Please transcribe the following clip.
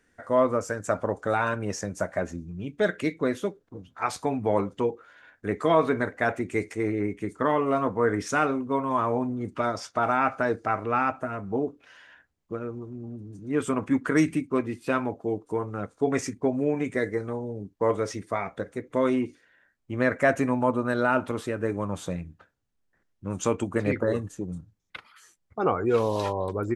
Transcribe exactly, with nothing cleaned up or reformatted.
cosa senza proclami e senza casini, perché questo ha sconvolto le cose, mercati che, che- che crollano, poi risalgono a ogni pa- sparata e parlata. Boh. Ehm, Io sono più critico, diciamo, co- con come si comunica che non cosa si fa, perché poi i mercati in un modo o nell'altro si adeguano sempre. Non so tu che ne Sì, quello. pensi. Ma no, io